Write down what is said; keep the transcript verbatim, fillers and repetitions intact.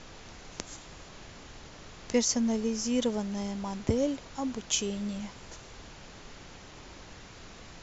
персонализированная модель обучения